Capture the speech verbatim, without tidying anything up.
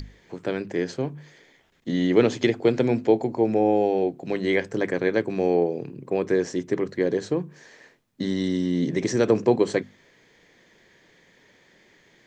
justamente eso. Y bueno, si quieres cuéntame un poco cómo, cómo llegaste a la carrera, cómo, cómo te decidiste por estudiar eso y de qué se trata un poco. O sea,